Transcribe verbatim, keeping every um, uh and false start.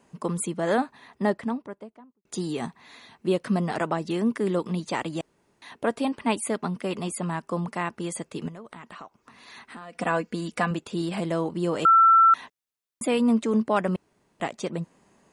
គុំស៊ីវិលនៅក្នុងប្រទេសកម្ពុជាវាគ្មិនរបស់យើងគឺលោកនីចរិយាប្រធានផ្នែកស៊ើបអង្កេតនៃសមាគមការពារសិទ្ធិមនុស្សអាតហុកហើយក្រោយពីកម្មវិធី Hello វី អូ เอ ផ្សេងនឹងជូនព័ត៌មានប្រជាតិបញ្